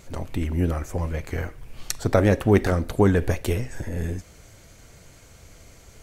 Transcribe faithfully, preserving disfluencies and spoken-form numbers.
Donc, tu es mieux, dans le fond, avec... Euh, ça t'en vient à trois trente-trois le paquet. Euh,